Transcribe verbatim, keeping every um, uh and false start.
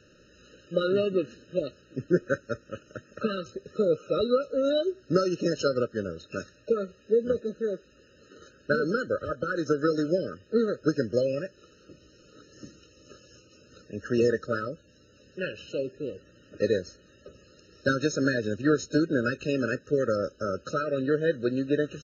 My love is fuck. Can I, can I shove it in? No, you can't shove it up your nose. No. Okay, we're no. making sure. Now remember, our bodies are really warm. Mm-hmm. We can blow on it and create a cloud. That's so cool. It is. Now just imagine, if you were a student and I came and I poured a, a cloud on your head, wouldn't you get interested?